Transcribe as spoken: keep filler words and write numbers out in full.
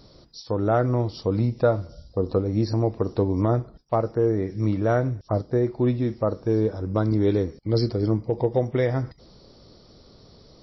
Solano, Solita, Puerto Leguízamo, Puerto Guzmán, parte de Milán, parte de Curillo y parte de Albany y Belén. Una situación un poco compleja.